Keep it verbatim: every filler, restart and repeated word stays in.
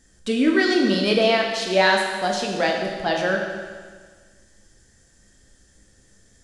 Do you really mean it, Aunt? She asked, flushing red with pleasure.